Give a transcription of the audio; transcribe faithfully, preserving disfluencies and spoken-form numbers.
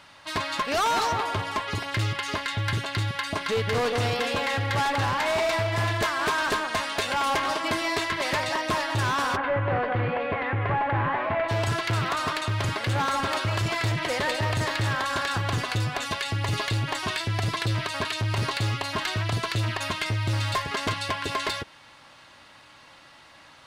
क्यों तुझे पढ़ाए अंगना राम दिए तेरा अंगना तुझे पढ़ाए राम दिए तेरा अंगना